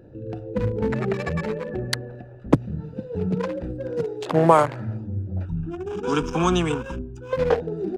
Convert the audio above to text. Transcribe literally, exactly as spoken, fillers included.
정말 우리 부모님이